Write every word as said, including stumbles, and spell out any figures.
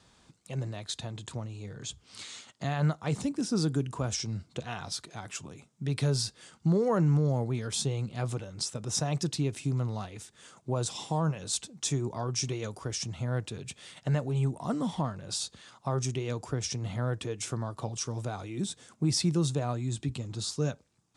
in the next ten to twenty years? And I think this is a good question to ask, actually, because more and more we are seeing evidence that the sanctity of human life was harnessed to our Judeo-Christian heritage, and that when you unharness our Judeo-Christian heritage from our cultural values, we see those values begin to slip.